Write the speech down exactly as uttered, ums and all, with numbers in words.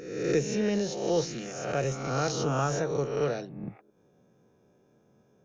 especímenes óseos para estimar su masa corporal.